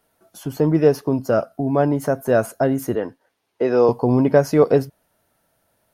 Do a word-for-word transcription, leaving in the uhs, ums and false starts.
Zuzenbide hezkuntza humanizatzeaz ari ziren, edo komunikazio ez-binario hezkuntzaz?